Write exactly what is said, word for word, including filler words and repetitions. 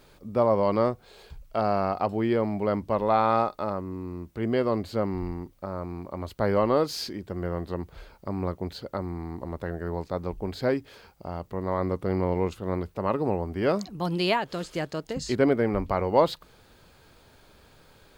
de la dona. Uh, avui en volem parlar um, primer doncs, amb, amb, amb Espai Dones i també doncs, amb, amb, la, amb, amb la tècnica d'igualtat del Consell. Uh, per una banda tenim la Dolors Fernández Tamargo, molt bon dia. Bon dia a tots i a totes. I també tenim l'Amparo Bosch.